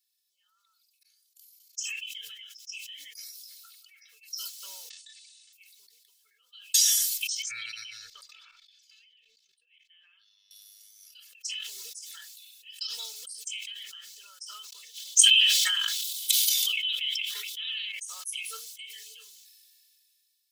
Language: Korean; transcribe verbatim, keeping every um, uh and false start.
자기들만의 어떤 재단을 만들고 그걸 통해서 또 몸이 또 굴러가게 하는 시스템이 되는 거가 사회적인 구조에 따라 우리가 그걸 잘 모르지만 그러니까 뭐 무슨 재단을 만들어서 거기서 봉사를 한다 뭐 이러면 이제 거기 나라에서 세금 떼는 이런